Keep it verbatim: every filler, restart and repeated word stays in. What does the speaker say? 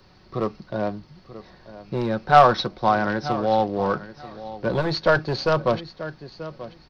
put a, uh, a, a power supply on it. It's a wall wart. But let me start this up. Let me start this up.